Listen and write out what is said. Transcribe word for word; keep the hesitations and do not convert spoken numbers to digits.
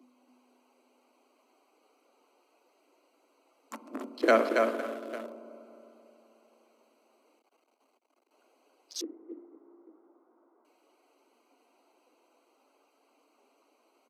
Chiaro, chiaro, chiaro, chiaro. Sì.